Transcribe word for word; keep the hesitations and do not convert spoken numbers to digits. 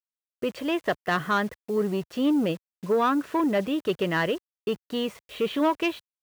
पिछले सप्ताहांत पूर्वी चीन में गुआंगफू नदी के किनारे इक्कीस शिशुओं के